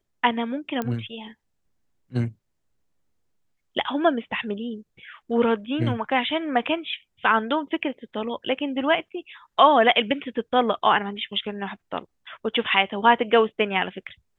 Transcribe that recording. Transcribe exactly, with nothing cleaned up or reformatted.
انا ممكن اموت مم. فيها. مم. لا هما مستحملين وراضيين، مم. وما كان عشان ما كانش في عندهم فكرة الطلاق. لكن دلوقتي اه لا، البنت تتطلق، اه انا ما عنديش مشكلة انها هتطلق وتشوف حياتها وهتتجوز تاني على فكرة.